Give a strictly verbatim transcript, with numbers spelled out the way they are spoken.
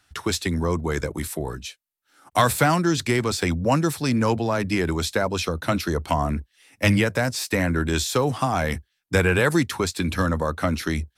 twisting roadway that we forge. Our founders gave us a wonderfully noble idea to establish our country upon, and yet that standard is so high that at every twist and turn of our country,